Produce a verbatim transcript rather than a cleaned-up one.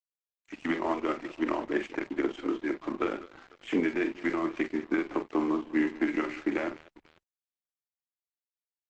iki bin on dört iki bin on beşte biliyorsunuz yapıldı. Şimdi de iki bin on sekizde toplumumuz büyük bir coşkuyla